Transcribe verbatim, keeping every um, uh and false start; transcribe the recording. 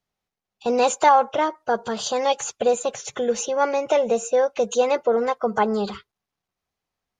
En esta otra, Papageno expresa exclusivamente el deseo que tiene por una compañera.